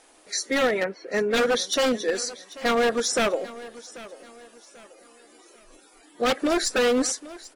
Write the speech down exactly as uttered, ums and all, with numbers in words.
experience and notice changes, however subtle. Like most things,